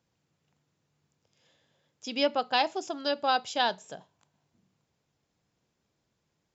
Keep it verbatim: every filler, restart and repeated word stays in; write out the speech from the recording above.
тебе по кайфу со мной пообщаться